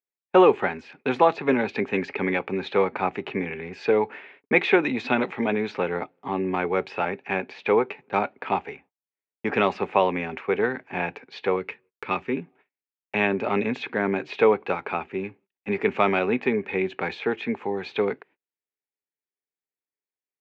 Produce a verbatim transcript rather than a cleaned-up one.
Hello, friends. There's lots of interesting things coming up in the Stoic Coffee community, so make sure that you sign up for my newsletter on my website at stoic dot coffee. You can also follow me on Twitter at stoic coffee and on Instagram at stoic dot coffee, and you can find my LinkedIn page by searching for Stoic